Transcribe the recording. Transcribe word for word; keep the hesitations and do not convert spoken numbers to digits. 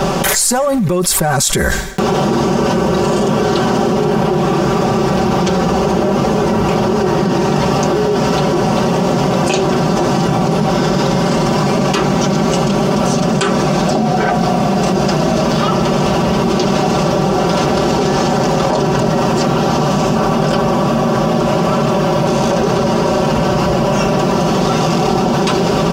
Selling boats faster.